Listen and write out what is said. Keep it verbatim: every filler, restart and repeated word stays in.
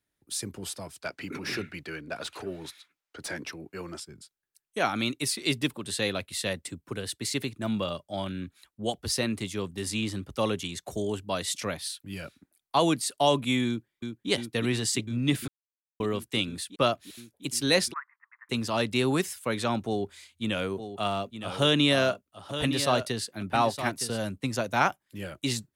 simple stuff that people should be doing that has caused potential illnesses? Yeah, I mean, it's it's difficult to say, like you said, to put a specific number on what percentage of disease and pathology is caused by stress. Yeah. I would argue, yes, there is a significant number of things, but it's less like things I deal with. For example, you know, uh, you know, hernia, hernia appendicitis, and bowel cancer and things like that. Yeah. Is